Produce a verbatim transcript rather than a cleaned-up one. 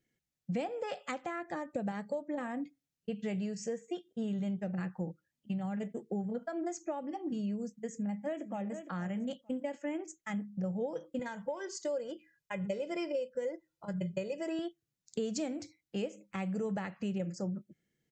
When they attack our tobacco plant, it reduces the yield in tobacco. In order to overcome this problem, we use this method called as R N A interference, and the whole in our whole story, our delivery vehicle or the delivery agent is Agrobacterium. So